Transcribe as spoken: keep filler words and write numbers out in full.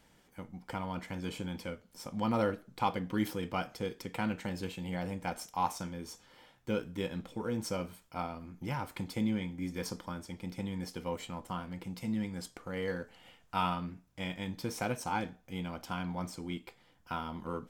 I kind of want to transition into some, one other topic briefly, but to, to kind of transition here, I think that's awesome is the, the importance of, um, yeah, of continuing these disciplines and continuing this devotional time and continuing this prayer, um, and, and to set aside, you know, a time once a week, um, or